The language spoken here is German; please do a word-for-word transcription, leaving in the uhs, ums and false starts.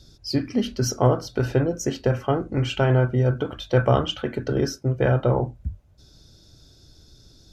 Südlich des Orts befindet sich der Frankensteiner Viadukt der Bahnstrecke Dresden–Werdau.